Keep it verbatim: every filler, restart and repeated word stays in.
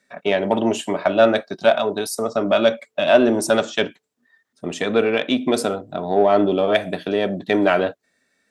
يعني برضه مش في محلها إنك تترقّى وأنت لسه مثلًا بقى لك أقل من سَنة في شركة، فمش هيقدر يرقّيك مثلًا أو هو عنده لوائح داخلية بتمنع ده.